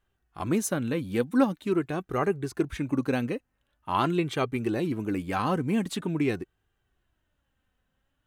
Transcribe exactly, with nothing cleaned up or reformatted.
அமேசான்ல எவ்ளோ அக்யுரேட்டா product description குடுக்கறாங்க, ஆன்லைன் ஷாப்பிங்ல இவங்கள யாருமே அடிச்சுக்க முடியாது.